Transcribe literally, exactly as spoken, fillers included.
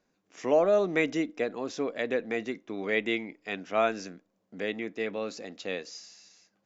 Floral Magic can also added magic to wedding entrance venue tables and chairs